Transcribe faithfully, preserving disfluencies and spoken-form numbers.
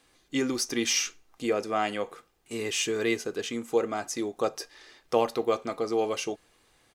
illusztris kiadványok és részletes információkat tartogatnak az olvasók.